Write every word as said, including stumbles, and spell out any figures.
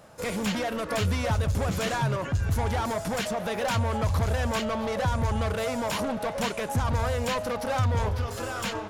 Que es invierno todo el día, después verano. Follamos puestos de gramos, nos corremos, nos miramos, nos reímos juntos porque estamos en otro tramo.